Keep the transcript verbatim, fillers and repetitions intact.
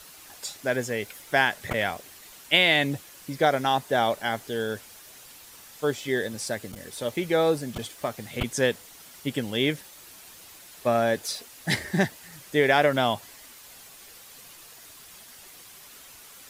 That is a fat payout. And he's got an opt-out after first year and the second year. So if he goes and just fucking hates it, he can leave. But, dude, I don't know.